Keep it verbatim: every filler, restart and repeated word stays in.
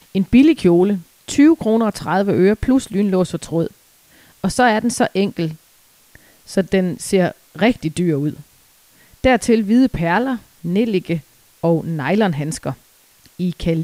En billig kjole, tyve kroner og tredive øre plus lynlås og tråd. Og så er den så enkel, så den ser rigtig dyr ud. Dertil hvide perler, nellike og nylonhandsker. I kan